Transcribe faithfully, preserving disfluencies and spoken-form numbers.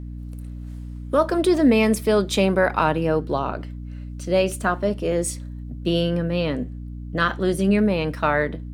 Welcome to the Mansfield Chamber audio blog. Today's topic is being a man, not losing your man card,